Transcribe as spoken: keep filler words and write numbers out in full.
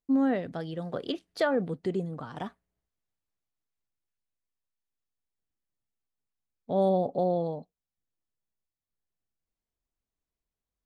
선물 막 이런 거 일절 못 드리는 거 알아? 어, 어.